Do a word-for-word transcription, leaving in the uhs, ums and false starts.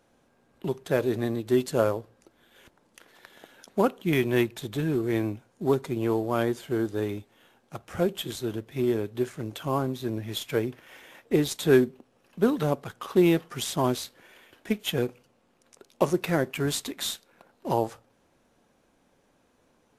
looked at in any detail. What you need to do in working your way through the approaches that appear at different times in the history is to build up a clear, precise picture of the characteristics of